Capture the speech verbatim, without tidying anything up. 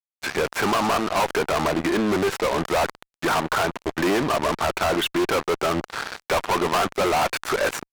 der Zimmermann auf, der damalige Innenminister, und sagt, wir haben kein Problem, aber ein paar Tage später wird dann davor gewarnt, Salat zu essen.